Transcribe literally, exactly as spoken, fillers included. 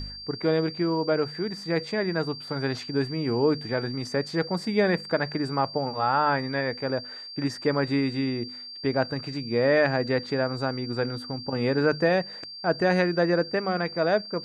Porque eu lembro que o Battlefield você já tinha ali nas opções, acho que dois mil e oito, já dois mil e sete, já conseguia, né, ficar naqueles mapas online, né, aquela, aquele esquema de, de, de pegar tanque de guerra, de atirar nos amigos ali, nos companheiros, até, até a realidade era até maior naquela época,